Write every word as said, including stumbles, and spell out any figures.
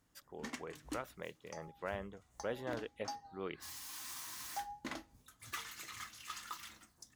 school with classmate and friend Reginald F. Lewis.